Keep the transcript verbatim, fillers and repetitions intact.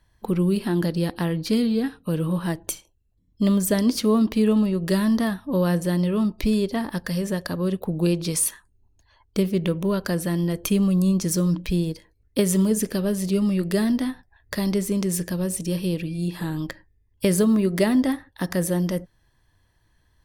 Kuru w'ihanga rya Algeria oriho hati. Nimuzaani ki w'omupiira omu Uganda owazaanire omupiira akaheza akaba orikugwegyesa? David Obuwa akazaanira tiimu nyingi z'omupiira. Ezimwe zikaba ziri omu Uganda kandi ezindi zikaba ziri aheeru y'ihanga. Ez'omu Uganda akazaanira